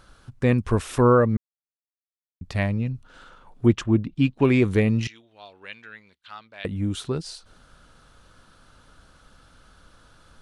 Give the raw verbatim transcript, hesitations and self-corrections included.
then prefer a companion, which would equally avenge you while rendering the combat useless?